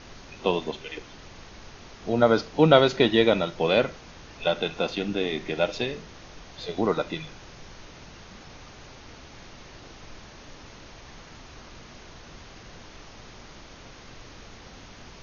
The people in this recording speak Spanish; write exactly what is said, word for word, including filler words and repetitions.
todos los periodos. Una vez, una vez que llegan al poder, la tentación de quedarse, seguro la tienen.